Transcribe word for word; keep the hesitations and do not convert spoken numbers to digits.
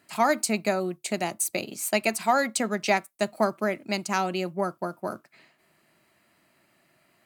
hard to go to that space. Like, it's hard to reject the corporate mentality of work, work, work.